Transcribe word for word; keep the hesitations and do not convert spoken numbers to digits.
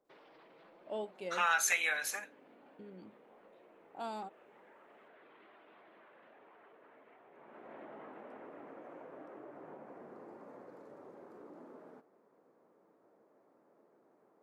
Okay. हाँ सही है वैसे। हम्म। आ,